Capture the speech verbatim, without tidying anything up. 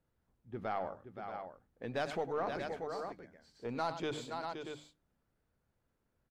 devour, devour. And that's, that's what we're up against. That's what we're up against. And not just, not just